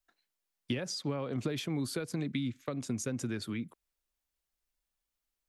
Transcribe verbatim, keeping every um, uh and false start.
Yes, well, inflation will certainly be front and center this week.